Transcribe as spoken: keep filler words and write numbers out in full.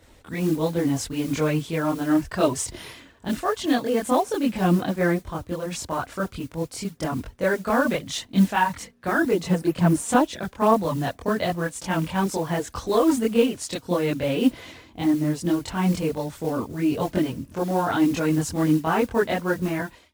green wilderness we enjoy here on the North Coast. Unfortunately, it's also become a very popular spot for people to dump their garbage. In fact, garbage has become such a problem that Port Edwards Town Council has closed the gates to Cloya Bay, and there's no timetable for reopening. For more, I'm joined this morning by Port Edward Mayor